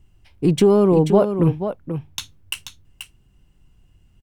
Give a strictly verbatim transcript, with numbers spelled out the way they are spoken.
Ijoro boɗɗum